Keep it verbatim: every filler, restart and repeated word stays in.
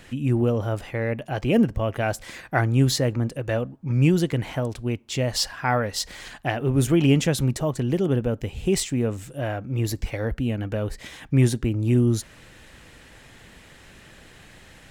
You will have heard at the end of the podcast our new segment about music and health with Jess Harris. Uh, it was really interesting. We talked a little bit about the history of uh, music therapy and about music being used